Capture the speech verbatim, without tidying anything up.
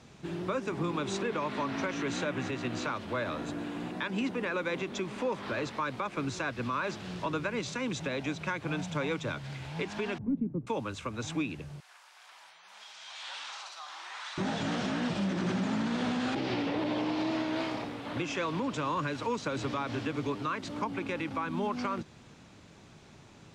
both of whom have slid off on treacherous surfaces in South Wales. And he's been elevated to fourth place by Bufham's sad demise on the very same stage as Kaikkonen's Toyota. It's been a gritty performance from the Swede. Michel Mouton has also survived a difficult night, complicated by more trans...